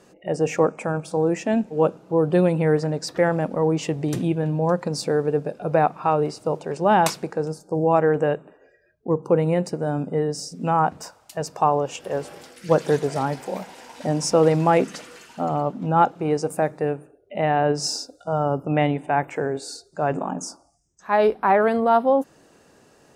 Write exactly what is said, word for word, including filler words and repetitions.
as a short-term solution. What we're doing here is an experiment where we should be even more conservative about how these filters last, because it's the water that we're putting into them is not as polished as what they're designed for. And so they might uh, not be as effective as uh, the manufacturer's guidelines. High iron level.